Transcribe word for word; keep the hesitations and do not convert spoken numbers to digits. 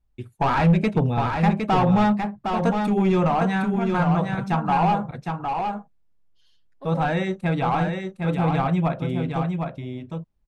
Khoái mấy cái thùng khoái mấy cái tông á, cắt tông thích chui vô đó nha, chui vô đó nha, ở trong đó, ở trong đó. Tôi thấy theo dõi theo dõi như vậy thì theo dõi như vậy thì tôi